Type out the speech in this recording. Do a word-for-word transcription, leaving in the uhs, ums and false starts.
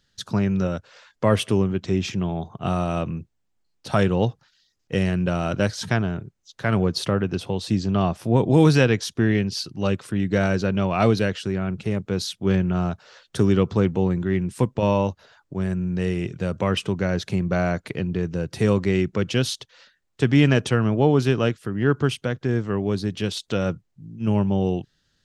claimed the Barstool Invitational um, title. And uh, that's kind of kind of what started this whole season off. What what was that experience like for you guys? I know I was actually on campus when uh, Toledo played Bowling Green football, when they the Barstool guys came back and did the tailgate. But just to be in that tournament, what was it like from your perspective, or was it just uh, normal